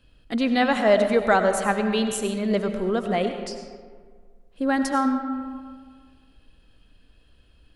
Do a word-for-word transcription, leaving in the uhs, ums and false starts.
And you've never heard of your brothers having been seen in Liverpool of late?" he went on.